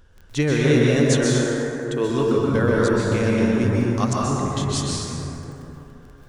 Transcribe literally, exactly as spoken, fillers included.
Jerry, the answer to a look of barrels began to weep ostentatiously.